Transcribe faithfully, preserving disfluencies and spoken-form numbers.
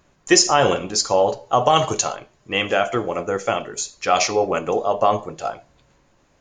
This island is called Algonquin, named after one of their founders, Joshua Wendell Algonquin.